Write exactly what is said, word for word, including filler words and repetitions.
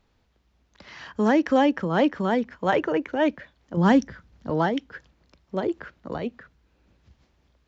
Лайк, лайк, лайк, лайк, лайк, лайк, лайк, лайк, лайк, лайк, лайк.